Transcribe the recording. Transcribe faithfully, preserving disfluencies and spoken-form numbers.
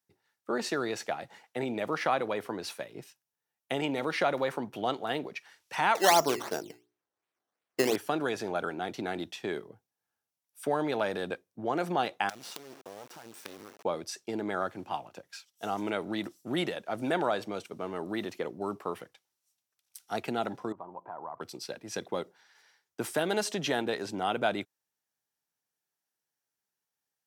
Very serious guy, and he never shied away from his faith, and he never shied away from blunt language. Pat Robertson, in a fundraising letter in nineteen ninety-two, formulated one of my absolute all-time favorite quotes in American politics. And I'm going to read, read it. I've memorized most of it, but I'm going to read it to get it word perfect. I cannot improve on what Pat Robertson said. He said, quote, "The feminist agenda is not about equality.